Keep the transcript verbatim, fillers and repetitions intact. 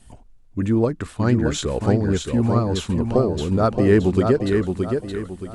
Would you like to find yourself only a few miles from the pole and not be able to get to it?